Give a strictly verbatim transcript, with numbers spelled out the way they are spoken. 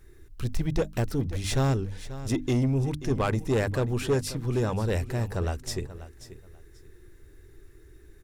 পৃথিবীটা এত বিশাল যে এই মুহূর্তে বাড়িতে একা বসে আছি বলে আমার একা একা লাগছে।